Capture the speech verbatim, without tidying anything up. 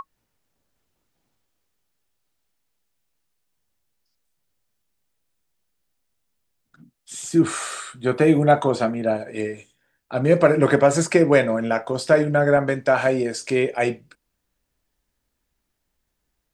Sí, uf, yo te digo una cosa, mira, eh, a mí me parece, lo que pasa es que, bueno, en la costa hay una gran ventaja y es que hay